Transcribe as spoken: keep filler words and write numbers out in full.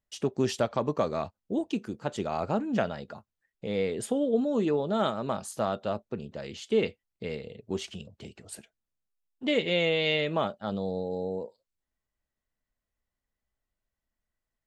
取得した株価が大きく価値が上がるんじゃないか、えー、そう思うような、まあ、スタートアップに対して、えー、ご資金を提供する。で、えー、まあ、あのー、